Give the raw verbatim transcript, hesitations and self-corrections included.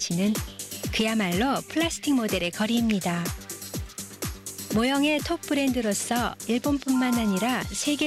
C는 그야말로 플라스틱 모델의 거리입니다. 모형의 톱 브랜드로서 일본뿐만 아니라 세계